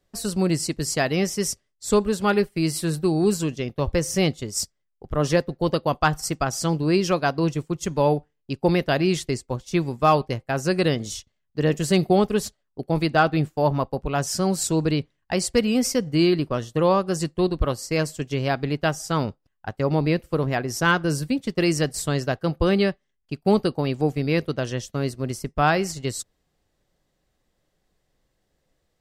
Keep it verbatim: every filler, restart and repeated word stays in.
diversos municípios cearenses sobre os malefícios do uso de entorpecentes. O projeto conta com a participação do ex-jogador de futebol e comentarista esportivo Walter Casagrande. Durante os encontros, o convidado informa a população sobre a experiência dele com as drogas e todo o processo de reabilitação. Até o momento foram realizadas vinte e três edições da campanha, que conta com o envolvimento das gestões municipais de